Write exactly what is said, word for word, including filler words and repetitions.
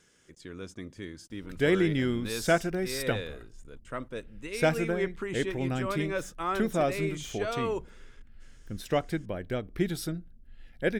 You're listening to Stephen Daily Furry, News Saturday Stumper. The Trumpet Daily. Saturday, we appreciate April you joining us on today's show. Constructed by Doug Peterson, edited